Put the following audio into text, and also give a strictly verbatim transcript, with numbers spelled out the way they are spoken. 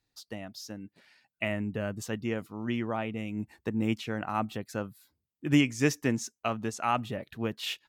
stamps and and uh, this idea of rewriting the nature and objects of the existence of this object, which